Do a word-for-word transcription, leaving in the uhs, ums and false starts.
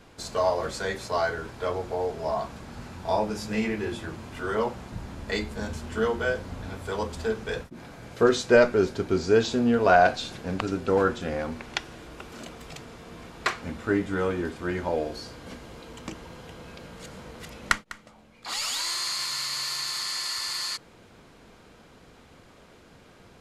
Install our safe slider double bolt lock. All that's needed is your drill, eighth inch drill bit, and a Phillips tip bit. First step is to position your latch into the door jamb and pre-drill your three holes.